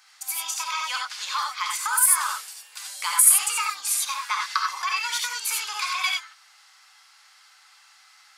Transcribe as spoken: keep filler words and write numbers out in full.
出演した回を日本初放送。学生時代に好きだった憧れの人について語る。